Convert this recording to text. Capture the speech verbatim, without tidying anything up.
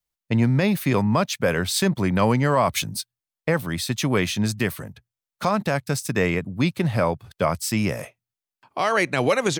and you may feel much better simply knowing your options. Every situation is different. Contact us today at we can help dot c a. All right. Now, one of his